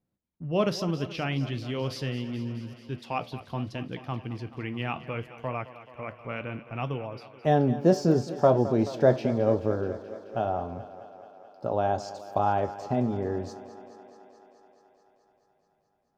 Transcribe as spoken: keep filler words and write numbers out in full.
What are some of the changes you're seeing in the types of content that companies are putting out, both product, product led, and, and otherwise? And this is probably stretching over um, the last five, ten years.